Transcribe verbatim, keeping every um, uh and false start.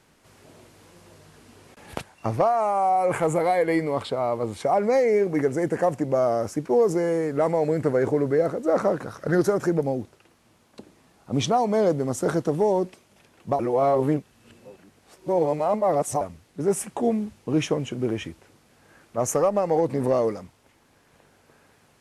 אבל חזרה אלינו עכשיו, אז שאל מאיר, בגלל זה התעכבתי בסיפור הזה, למה אומרים תבייחולו ביחד? זה אחר כך. אני רוצה להתחיל במהות. המשנה אומרת במסכת אבות, באלו הערבים, סתור המאמר הסם, וזה סיכום ראשון של בראשית. בעשרה מאמרות נברא העולם.